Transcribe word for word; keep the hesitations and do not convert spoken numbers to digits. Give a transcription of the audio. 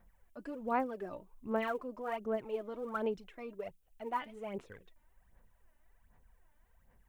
A good while ago, my Uncle Glegg lent me a little money to trade with, and that has answered.